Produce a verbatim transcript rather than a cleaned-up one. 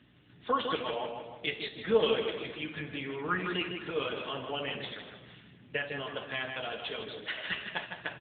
First of all, it's good if you can be really good on one instrument. That's not the path that I've chosen.